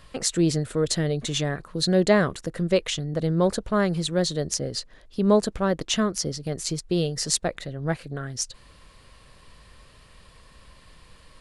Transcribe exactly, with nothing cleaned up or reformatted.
Next reason for returning to Jacques was no doubt the conviction that in multiplying his residences, he multiplied the chances against his being suspected and recognized.